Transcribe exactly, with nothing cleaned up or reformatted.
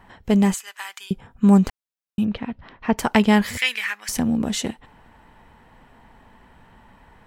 به نسل بعدی منتقل کرد، حتی اگر خیلی حواسمون باشه.